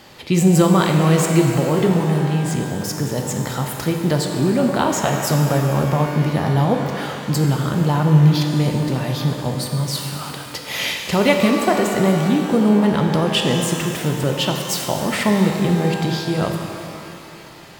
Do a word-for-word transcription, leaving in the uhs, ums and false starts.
diesen Sommer ein neues Gebäudemodernisierungsgesetz in Kraft treten, das Öl- und Gasheizungen bei Neubauten wieder erlaubt und Solaranlagen nicht mehr im gleichen Ausmaß fördert. Claudia Kempfert ist Energieökonomin am Deutschen Institut für Wirtschaftsforschung. Mit ihr möchte ich hier